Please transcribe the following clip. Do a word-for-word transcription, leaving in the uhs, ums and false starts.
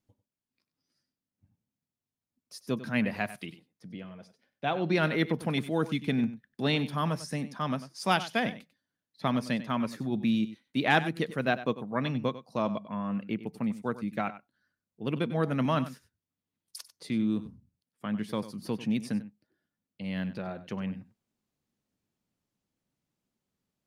Still kind of hefty, to be honest. That will be on April twenty-fourth. You can blame Thomas Saint Thomas slash thank Thomas Saint Thomas, who will be the advocate for that book, Running Book Club, on April twenty-fourth. You got a little bit more than a month to find yourself some Solzhenitsyn and uh, join